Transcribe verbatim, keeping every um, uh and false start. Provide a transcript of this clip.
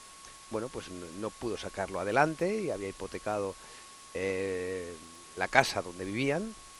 bueno, pues no, no pudo sacarlo adelante y había hipotecado eh, la casa donde vivían